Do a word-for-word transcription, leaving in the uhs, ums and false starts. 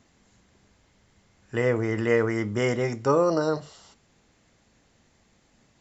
левый левый берег Дона